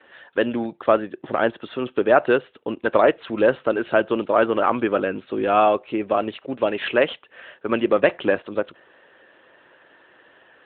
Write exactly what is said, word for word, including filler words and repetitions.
wenn du quasi von eins bis fünf bewertest und eine drei zulässt, dann ist halt so eine drei so eine Ambivalenz. So, ja, okay, war nicht gut, war nicht schlecht. Wenn man die aber weglässt und sagt,